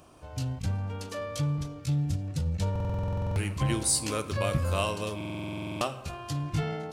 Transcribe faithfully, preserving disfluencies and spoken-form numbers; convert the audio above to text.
Рыплюсь над бокалом,